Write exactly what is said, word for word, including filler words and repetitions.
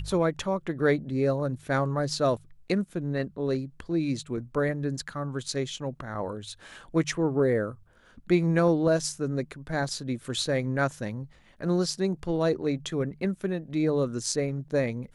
So I talked a great deal and found myself infinitely pleased with Brandon's conversational powers, which were rare, being no less than the capacity for saying nothing and listening politely to an infinite deal of the same thing